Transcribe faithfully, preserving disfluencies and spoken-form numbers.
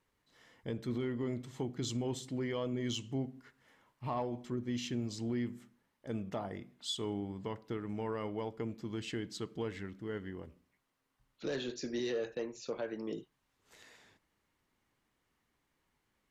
And today we're going to focus mostly on his book, How Traditions Live and Die. So, Doctor Moura, welcome to the show. It's a pleasure to have you on. Pleasure to be here. Thanks for having me.